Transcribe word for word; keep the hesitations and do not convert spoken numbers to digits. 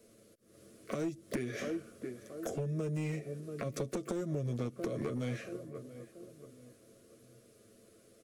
愛ってこんなに温かいものだったんだね。